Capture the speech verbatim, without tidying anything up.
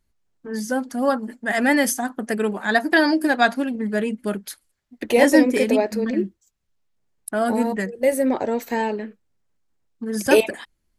بالظبط، هو بأمانة يستحق التجربة. على فكرة أنا ممكن أبعتهولك بالبريد برضه. بجد لازم ممكن تقريه تبعتولي؟ كمان. اه اه، جدا. لازم اقراه فعلا. إيه؟ بالظبط.